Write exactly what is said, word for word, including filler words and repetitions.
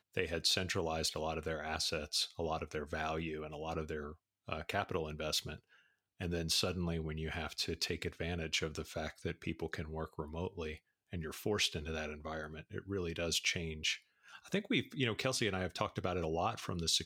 they had centralized a lot of their assets, a lot of their value, and a lot of their uh, capital investment. And then suddenly when you have to take advantage of the fact that people can work remotely and you're forced into that environment, it really does change. I think we've, you know, Kelsey and I have talked about it a lot from the